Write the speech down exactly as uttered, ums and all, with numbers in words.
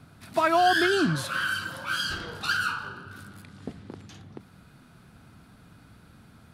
By all means.